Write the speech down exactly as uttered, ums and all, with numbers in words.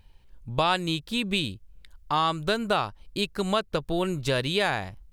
वानिकी बी आमदन दा इक म्हत्तवपूर्ण जरिया ऐ।